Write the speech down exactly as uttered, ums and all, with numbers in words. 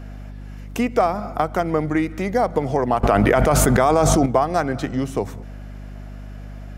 Kita akan memberi tiga penghormatan di atas segala sumbangan Encik Yusuf.